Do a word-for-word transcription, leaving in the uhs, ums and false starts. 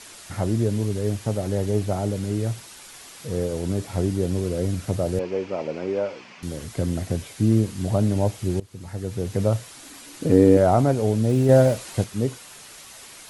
حبيبي يا نور العين خد عليها جايزة عالمية. آه، أغنية حبيبي يا نور العين خد عليها جايزة عالمية. م- كان ما كانش فيه مغني مصري وصل لحاجة زي كده. آه، عمل أغنية كانت ميكس